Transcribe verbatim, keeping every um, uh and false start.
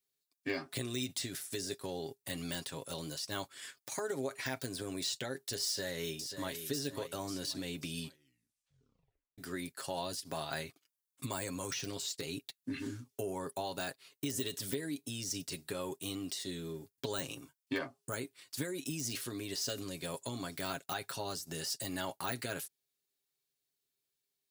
yeah. can lead to physical and mental illness. Now, part of what happens when we start to say, say my physical say, illness say, may be degree caused by my emotional state mm-hmm. or all that, is that it's very easy to go into blame. Yeah. Right? It's very easy for me to suddenly go, oh my God, I caused this, and now I've got to